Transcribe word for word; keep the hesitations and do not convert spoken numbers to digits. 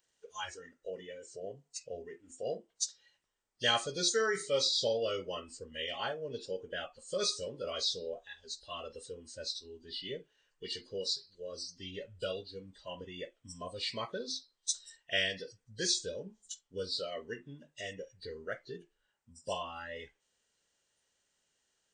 either in audio form or written form. Now, for this very first solo one from me, I want to talk about the first film that I saw as part of the film festival this year, which of course was the Belgian comedy Mother Schmuckers. And this film was uh, written and directed by